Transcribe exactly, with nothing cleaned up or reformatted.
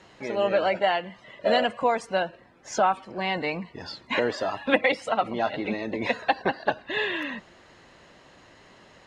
It's yeah, a little yeah. bit like that. And uh, then, of course, the soft landing. Yes, very soft. Very soft Miyake landing. landing.